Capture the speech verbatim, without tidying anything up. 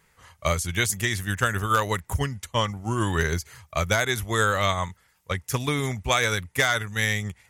Uh, so just in case if you're trying to figure out what Quinton Roo is, uh, that is where um, like Tulum, Playa del Carmen,